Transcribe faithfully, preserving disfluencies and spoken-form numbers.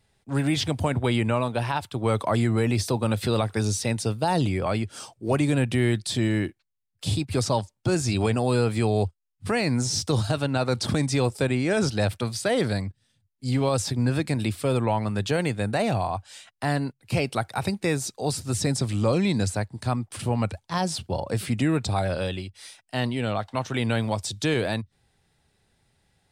reaching a point where you no longer have to work, are you really still going to feel like there's a sense of value? Are you? What are you going to do to keep yourself busy when all of your friends still have another twenty or thirty years left of saving? You are significantly further along on the journey than they are. And Kate, like, I think there's also the sense of loneliness that can come from it as well if you do retire early and, you know, like not really knowing what to do. And